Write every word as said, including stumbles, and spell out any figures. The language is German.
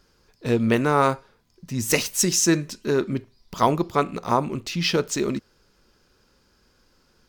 äh, Männer, die sechzig sind, äh, mit braun gebrannten Armen und T-Shirts sehe und